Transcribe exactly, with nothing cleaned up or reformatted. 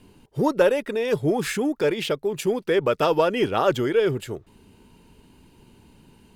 હું દરેકને હું શું કરી શકું છું તે બતાવવાની રાહ જોઈ રહ્યો છું.